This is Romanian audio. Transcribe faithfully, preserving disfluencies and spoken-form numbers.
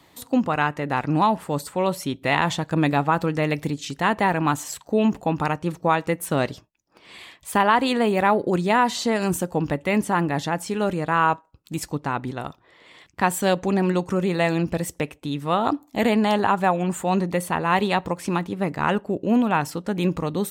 cumpărate, dar nu au fost folosite, așa că megavatul de electricitate a rămas scump comparativ cu alte țări. Salariile erau uriașe, însă competența angajaților era discutabilă. Ca să punem lucrurile în perspectivă, Renel avea un fond de salarii aproximativ egal cu unu la sută din produsul